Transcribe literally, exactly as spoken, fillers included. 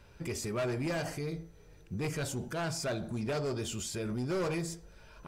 que se va de viaje, deja su casa al cuidado de sus servidores,